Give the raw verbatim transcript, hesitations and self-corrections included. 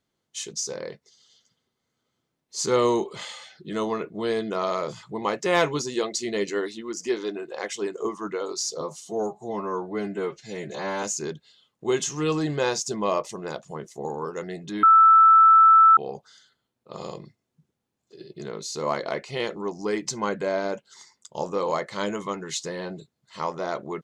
should say. So, you know, when when uh, when my dad was a young teenager, he was given an, actually an overdose of Four Corner window pane acid, which really messed him up from that point forward. I mean, dude, um, you know, so I, I can't relate to my dad, although I kind of understand how that would